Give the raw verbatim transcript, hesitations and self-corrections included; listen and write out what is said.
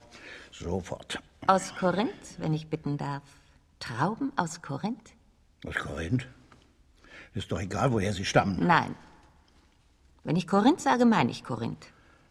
Sofort. Aus Korinth, wenn ich bitten darf. Trauben aus Korinth? Aus Korinth? Ist doch egal, woher sie stammen. Nein. Wenn ich Korinth sage, meine ich Korinth.